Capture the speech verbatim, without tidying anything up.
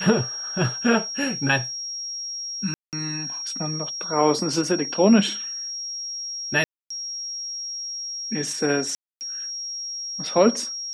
Nein. Was man noch draußen? Ist es elektronisch? Nein. Ist es aus Holz?